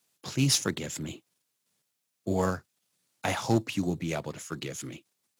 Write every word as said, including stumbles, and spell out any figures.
please forgive me, or I hope you will be able to forgive me.